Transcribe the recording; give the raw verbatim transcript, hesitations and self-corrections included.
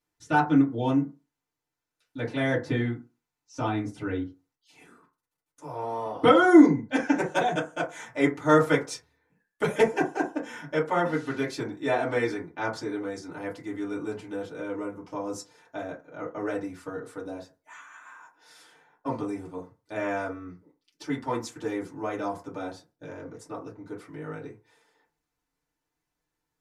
Verstappen one, Leclerc two, Sainz three. You, oh. Boom! A perfect, a perfect prediction. Yeah, amazing, absolutely amazing. I have to give you a little internet uh, round of applause uh, already for for that. Unbelievable. Um, three points for Dave right off the bat. Um, it's not looking good for me already.